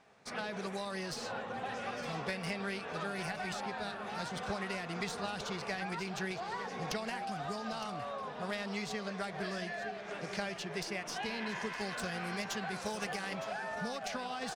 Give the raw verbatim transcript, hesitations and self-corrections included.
Over the Warriors, and Ben Henry, the very happy skipper, as was pointed out. He missed last year's game with injury. And John Ackland, well known around New Zealand Rugby League, the coach of this outstanding football team. We mentioned before the game, more tries